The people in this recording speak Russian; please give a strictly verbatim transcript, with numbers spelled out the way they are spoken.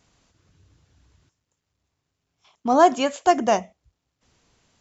молодец тогда